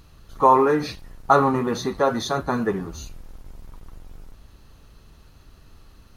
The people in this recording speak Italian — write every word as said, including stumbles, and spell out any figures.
College all'Università di St Andrews.